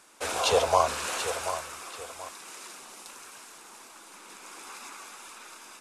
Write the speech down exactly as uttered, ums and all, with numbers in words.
کرمان کرمان